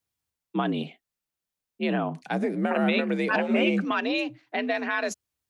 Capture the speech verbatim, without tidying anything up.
money. You know, I think remember, I remember the how only to make money and then how to